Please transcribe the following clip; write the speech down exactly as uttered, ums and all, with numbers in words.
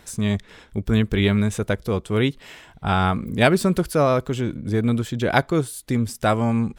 vlastne úplne príjemné sa takto otvoriť. A ja by som to chcel akože zjednodušiť, že ako s tým stavom